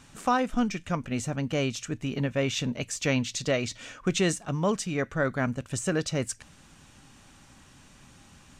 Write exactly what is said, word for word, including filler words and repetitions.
five hundred companies have engaged with the Innovation Exchange to date, which is a multi-year programme that facilitates